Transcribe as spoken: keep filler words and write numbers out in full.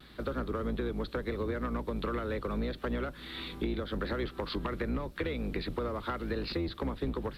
Naturalmente demuestra que el gobierno no controla la economía española y los empresarios por su parte no creen que se pueda bajar del seis coma cinco por ciento